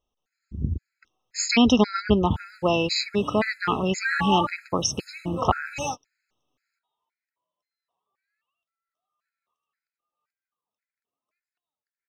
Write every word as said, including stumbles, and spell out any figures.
Standing in the hallway, Ruka did not raise her hand before speaking in class.